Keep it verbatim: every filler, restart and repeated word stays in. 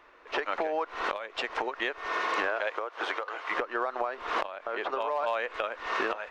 Check okay. forward. All right, check forward, yep. Yeah, okay. Good, because you got, you got your runway. All right, over yep. to the right. All right, all right. Yep. All right.